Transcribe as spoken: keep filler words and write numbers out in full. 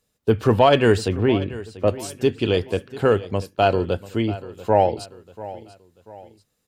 The providers agree, but stipulate that Kirk must battle the three thralls.